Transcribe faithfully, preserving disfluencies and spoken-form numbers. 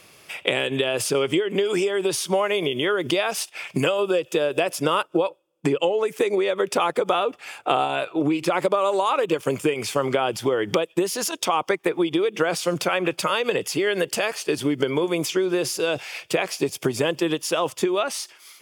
And uh, so if you're new here this morning and you're a guest, know that uh, that's not what the only thing we ever talk about. Uh, we talk about a lot of different things from God's Word, but this is a topic that we do address from time to time, and it's here in the text as we've been moving through this uh, text. It's presented itself to us.